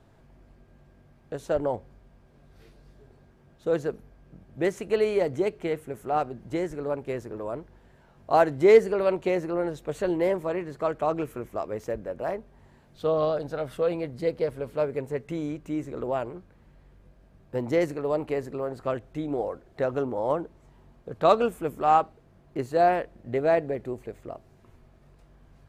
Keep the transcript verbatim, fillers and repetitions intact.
Yes or no? So, it is a basically a J K flip flop with J is equal to one, K is equal to one, or J is equal to one, K is equal to one is a special name for it, it is called toggle flip flop. I said that, right. So, instead of showing it J K flip flop, we can say T, T is equal to one. When J is equal to one, K is equal to one is called T mode, toggle mode. The toggle flip flop is a divide by two flip flop.